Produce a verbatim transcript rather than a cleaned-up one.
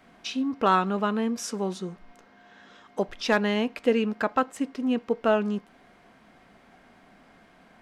čím plánovaném svozu. Občané, kterým kapacitně popelnice